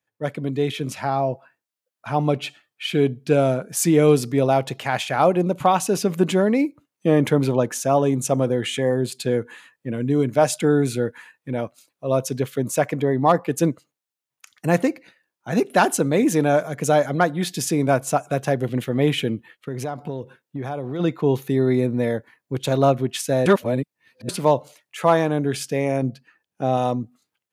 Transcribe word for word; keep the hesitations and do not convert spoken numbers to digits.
recommendations. How how much should uh, C E Os be allowed to cash out in the process of the journey, you know, in terms of like selling some of their shares to, you know, new investors or, you know, lots of different secondary markets. And and I think I think that's amazing because uh, I'm not used to seeing that that type of information. For example, you had a really cool theory in there, which I loved, which said, first of all, try and understand um,